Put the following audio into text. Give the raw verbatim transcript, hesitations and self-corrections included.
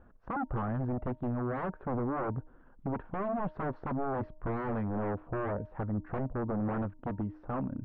Sometimes, in taking a walk through the wood, you would find yourself suddenly sprawling on all fours, having trampled on one of Gibbey's salmon.